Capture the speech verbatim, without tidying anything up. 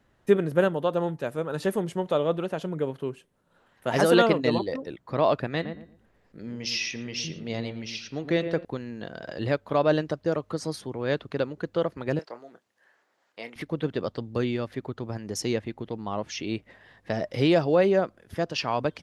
بالنسبه لي الموضوع ده ممتع، فاهم؟ انا شايفه مش ممتع لغايه دلوقتي عشان ما جربتوش، عايز فحاسس اقول ان لك انا لو ان ال- جربته. القراءه كمان مش مش يعني مش ممكن انت تكون اللي هي القراءه بقى اللي انت بتقرا قصص وروايات وكده، ممكن تقرا في مجالات عموما. يعني في كتب بتبقى طبيه، في كتب هندسيه، في كتب معرفش ايه. فهي هوايه فيها تشعبات